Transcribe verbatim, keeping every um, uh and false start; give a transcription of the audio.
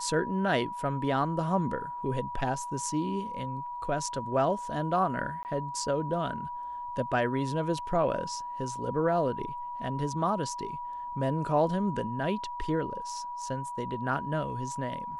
certain knight from beyond the Humber, who had passed the sea in quest of wealth and honor, had so done, that by reason of his prowess, his liberality, and his modesty, men called him the Knight Peerless, since they did not know his name.